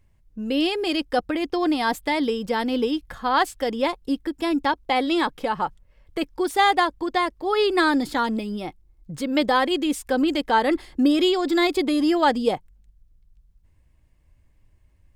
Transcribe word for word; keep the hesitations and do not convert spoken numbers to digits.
में मेरे कपड़े धोने आस्तै लेई जाने लेई खास करियै इक घैंटा पैह्लें आखेआ हा, ते कुसै दा कुतै कोई नांऽ नशान नेईं ऐ। जिम्मेदारी दी इस कमी दे कारण मेरी योजनाएं च देरी होआ दी ऐ!